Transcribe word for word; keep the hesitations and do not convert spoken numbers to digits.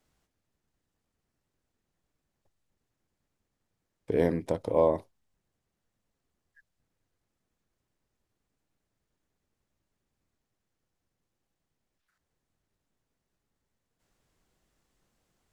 فهمتك اه.